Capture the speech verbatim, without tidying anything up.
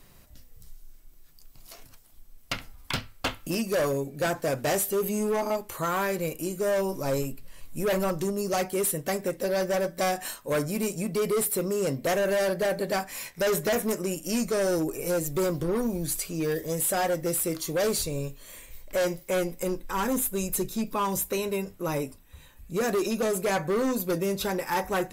Ego got the best of you all. Pride and ego, like, you ain't gonna do me like this and think that da da da da da, or you did you did this to me and da da da da da da. There's definitely ego has been bruised here inside of this situation, and and and honestly, to keep on standing, like, yeah, the egos got bruised, but then trying to act like